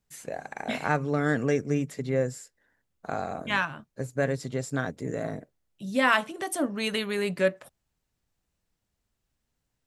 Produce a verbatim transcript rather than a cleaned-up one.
I've learned lately to just, um, Yeah. it's better to just not do that. Yeah, I think that's a really, really good